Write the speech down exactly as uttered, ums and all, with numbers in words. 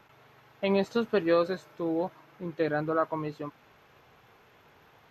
En estos períodos estuvo integrando la Comisión Permanente de Educación.